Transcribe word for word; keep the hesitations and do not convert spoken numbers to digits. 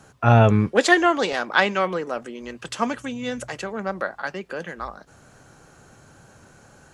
Um, Which I normally am. I normally love reunion. Potomac reunions, I don't remember. Are they good or not?